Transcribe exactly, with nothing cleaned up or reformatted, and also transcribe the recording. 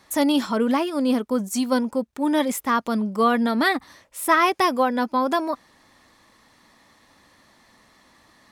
निहरूलाई उनीहरूको जीवनको पुनर्स्थापन गर्नमा सहायता गर्न पाउँदा म